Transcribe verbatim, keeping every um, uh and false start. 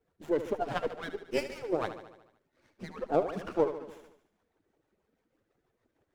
that somehow with anyone, he would always close